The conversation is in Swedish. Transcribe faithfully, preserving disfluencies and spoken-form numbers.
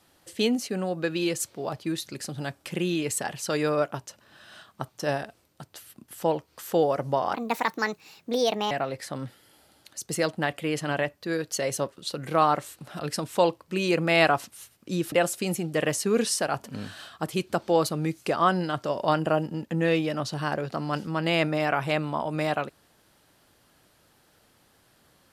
Det finns ju nog bevis på att just liksom såna kriser så gör att, att, att folk får barn. Därför att man blir mer... Liksom, speciellt när krisen har rätt ut sig så, så drar liksom, folk blir mera... I, dels finns inte resurser att, mm. att hitta på så mycket annat och, och andra nöjen och så här, utan man, man är mera hemma och mera...